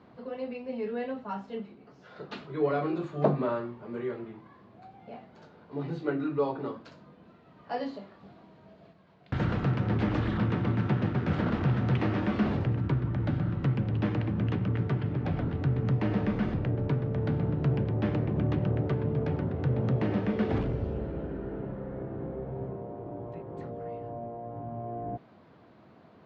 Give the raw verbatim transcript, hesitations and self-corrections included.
Duchovny being the heroine of Fast and Furious. Okay, what happened to the food, man? I'm very hungry. Yeah. I'm on this mental block now. I'll just check.